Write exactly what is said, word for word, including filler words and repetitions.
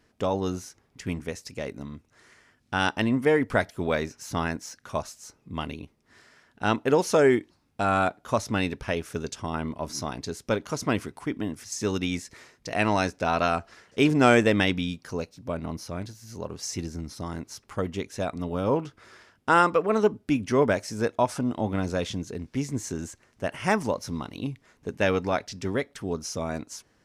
dollars to investigate them. Uh, and in very practical ways, science costs money. Um, it also uh, costs money to pay for the time of scientists, but it costs money for equipment and facilities to analyze data, even though they may be collected by non-scientists. There's a lot of citizen science projects out in the world. Um, but one of the big drawbacks is that often organizations and businesses that have lots of money that they would like to direct towards science